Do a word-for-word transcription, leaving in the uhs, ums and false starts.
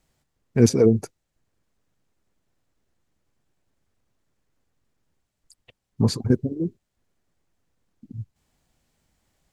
اسأل انت. مسرحية هاملت.